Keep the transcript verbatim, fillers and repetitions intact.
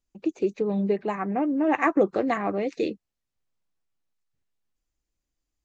cái thị trường việc làm nó nó là áp lực cỡ nào rồi á chị?